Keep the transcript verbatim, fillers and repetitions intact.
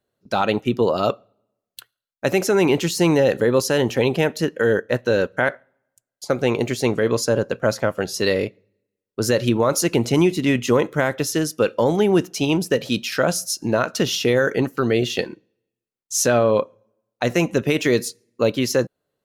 dotting people up. I think something interesting that Vrabel said in training camp to, or at the something interesting Vrabel said at the press conference today was that he wants to continue to do joint practices, but only with teams that he trusts not to share information. So I think the Patriots, like you said,